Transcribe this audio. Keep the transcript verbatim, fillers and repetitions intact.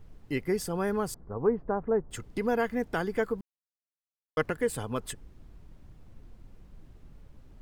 एकै समयमा सबै स्टाफलाई छुट्टीमा राख्ने तालिकाको पटक्कै सहमत छु।